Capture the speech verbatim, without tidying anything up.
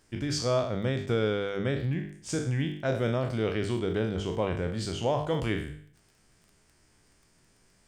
Il sera mainte, euh, maintenu cette nuit, advenant que le réseau de Bell ne soit pas rétabli ce soir comme prévu.